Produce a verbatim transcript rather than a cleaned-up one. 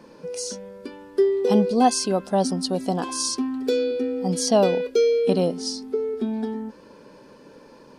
and bless your presence within us. And so it is.